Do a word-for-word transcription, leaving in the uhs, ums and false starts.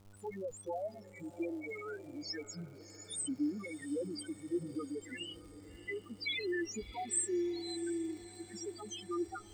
Pour l'instant, une telle euh, initiative se déroule en Guyane. Est-ce que vous pouvez nous en dire plus? Écoutez, je pense que depuis sept ans que je suis dans le parti.